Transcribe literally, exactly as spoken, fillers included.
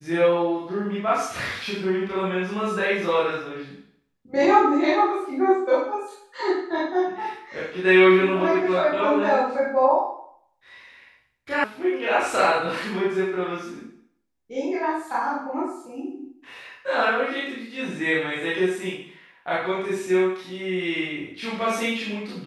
Eu dormi bastante, eu dormi pelo menos umas dez horas hoje. Meu Deus, que gostoso. É porque daí hoje eu não Como vou é ter que foi plantão, né? plantão? Foi bom? Cara, foi engraçado, vou dizer pra você. Engraçado, como assim? Não, é um jeito de dizer, mas é que assim, aconteceu que tinha um paciente muito